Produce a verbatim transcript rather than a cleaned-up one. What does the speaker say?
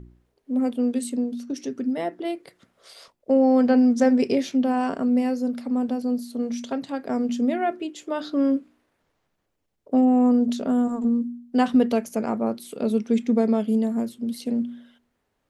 Machen halt so 'n bisschen Frühstück mit Meerblick. Und dann, wenn wir eh schon da am Meer sind, kann man da sonst so 'n Strandtag am Jumeirah Beach machen. Und, ähm, nachmittags dann aber z also durch Dubai Marina halt so 'n bisschen